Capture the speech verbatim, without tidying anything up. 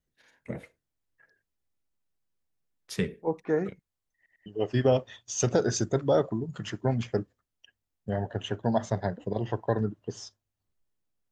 Claro. Sí. اوكي. يبقى في بقى الستات الستات بقى كلهم كان شكلهم مش حلو، يعني ما كان شكلهم احسن حاجه، فده اللي فكرني بالقصه.